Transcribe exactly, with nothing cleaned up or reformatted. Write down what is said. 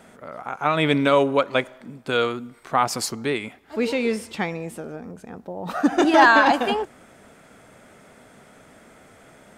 I don't even know what like the process would be. We should use Chinese as an example. Yeah, I think